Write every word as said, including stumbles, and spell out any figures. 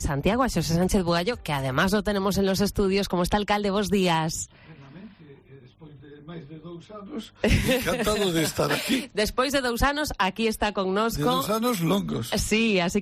Santiago, a Xosé Sánchez Bugallo, que además lo tenemos en los estudios. ¿Cómo está, alcalde? Bos días. Despois de máis de dous anos, encantado de estar aquí. Despois de dous anos, aquí está connosco. De dous anos longos. Sí, así